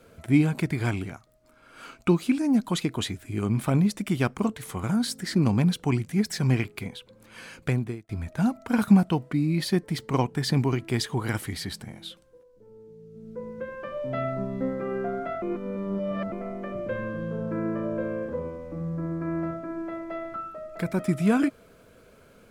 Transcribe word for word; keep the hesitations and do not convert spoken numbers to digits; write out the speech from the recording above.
Βία και τη Γαλλία. Το χίλια εννιακόσια είκοσι δύο εμφανίστηκε για πρώτη φορά στις Ηνωμένες Πολιτείες της Αμερικής. Πέντε έτη μετά πραγματοποίησε τις πρώτες εμπορικές ηχογραφήσεις της. Κατά τη διάρκεια